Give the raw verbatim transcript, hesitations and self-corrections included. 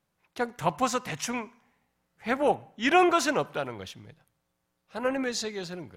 그냥 덮어서 대충 회복 이런 것은 없다는 것입니다. 하나님의 세계에서는